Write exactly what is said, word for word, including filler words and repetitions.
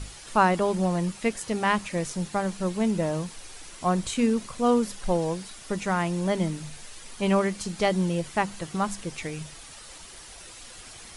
fied old woman fixed a mattress in front of her window on two clothes poles for drying linen, in order to deaden the effect of musketry.